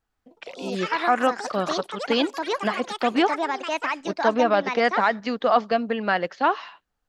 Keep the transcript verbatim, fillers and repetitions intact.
يتحرك يتحرك خطوتين تمشي ناحية خطوتين الطابية، ناحية وبعد كده تعدي الطابية، وتقف والطابية جنب بعد الملك، كده صح؟ تعدي وتقف جنب الملك، صح؟